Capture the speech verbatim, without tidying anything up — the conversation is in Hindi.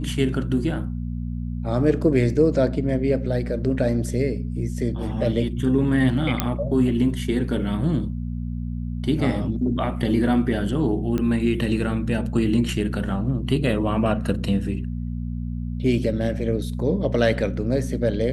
शेयर कर दूं क्या? हाँ मेरे को भेज दो ताकि मैं भी अप्लाई कर दूं टाइम से, इससे हाँ पहले। ये चलो, मैं ना आपको ये लिंक शेयर कर रहा हूँ। ठीक है, हाँ मतलब आप टेलीग्राम पे आ जाओ और मैं ये टेलीग्राम पे आपको ये लिंक शेयर कर रहा हूँ। ठीक है, वहाँ बात करते हैं फिर। ठीक है, मैं फिर उसको अप्लाई कर दूंगा इससे पहले